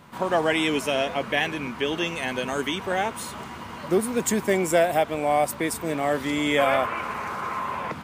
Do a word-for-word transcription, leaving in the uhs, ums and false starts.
Heard already it was an abandoned building and an R V, perhaps? Those are the two things that have been lost, basically an R V. Uh,